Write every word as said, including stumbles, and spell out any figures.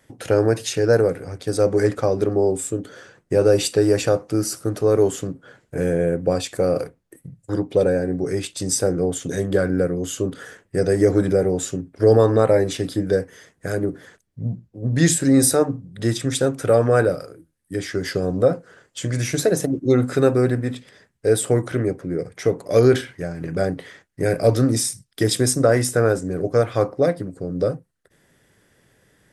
travmatik şeyler var. Keza bu el kaldırma olsun ya da işte yaşattığı sıkıntılar olsun. Ee, başka gruplara, yani bu eşcinsel olsun, engelliler olsun ya da Yahudiler olsun. Romanlar aynı şekilde. Yani bir sürü insan geçmişten travmayla yaşıyor şu anda. Çünkü düşünsene, senin ırkına böyle bir e, soykırım yapılıyor. Çok ağır yani. Ben yani adın is- geçmesini dahi istemezdim yani. O kadar haklılar ki bu konuda.